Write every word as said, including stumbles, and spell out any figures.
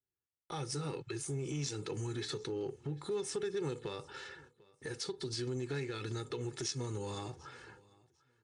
あ、じゃあ別にいいじゃんと思える人と、僕はそれでもやっぱ、いや、ちょっと自分に害があるなと思ってしまうのは、